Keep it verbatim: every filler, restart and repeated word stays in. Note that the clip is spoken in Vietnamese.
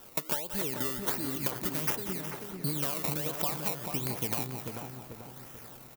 có thể điều chỉnh bằng tiếng Anh, nhưng nó không có quá học tiếng của bạn.